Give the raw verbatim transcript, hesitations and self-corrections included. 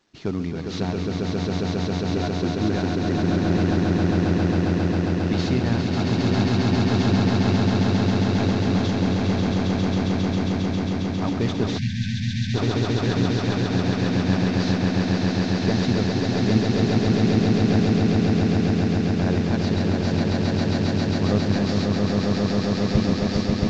universal de la cultura. Quisiera acomodarme aunque esto es que han sido para alejarse de las por otras